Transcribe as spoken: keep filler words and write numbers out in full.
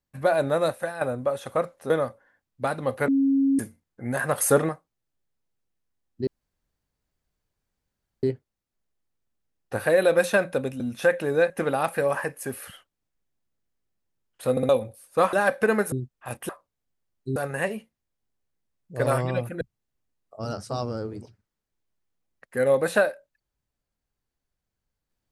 بقى ان انا فعلا بقى شكرت ربنا بعد ما كان ان احنا خسرنا. ليه؟ تخيل يا باشا انت بالشكل ده كنت بالعافيه واحد صفر سان داونز، صح؟ لاعب بيراميدز مم. هتلاقي النهائي. كانوا عاملين اه. فين؟ اه لا، صعبة أوي دي. كانوا يا باشا